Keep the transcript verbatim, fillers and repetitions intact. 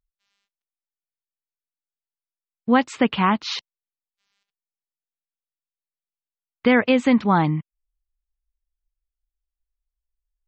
What's the catch? There isn't one.